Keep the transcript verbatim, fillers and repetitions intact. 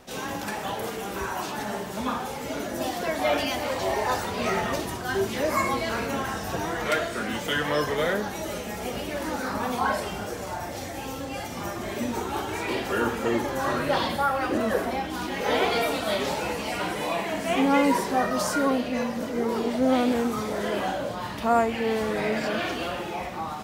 Dexter, do you see him over there? Very cool. Nice that we're seeing him running with tigers.